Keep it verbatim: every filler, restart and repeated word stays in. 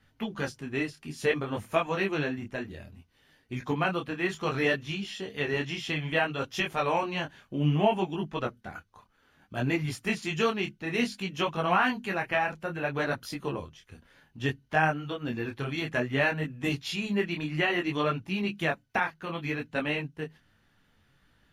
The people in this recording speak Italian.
Tukas tedeschi sembrano favorevoli agli italiani. Il comando tedesco reagisce e reagisce inviando a Cefalonia un nuovo gruppo d'attacco. Ma negli stessi giorni i tedeschi giocano anche la carta della guerra psicologica, gettando nelle retrovie italiane decine di migliaia di volantini che attaccano direttamente